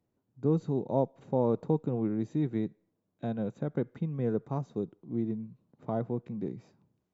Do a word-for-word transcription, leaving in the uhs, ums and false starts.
Those who opt for a token will receive it and a separate pin mailer password within five working days.